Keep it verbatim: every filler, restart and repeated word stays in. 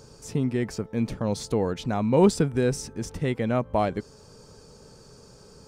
sixteen gigs of internal storage. Now most of this is taken up by the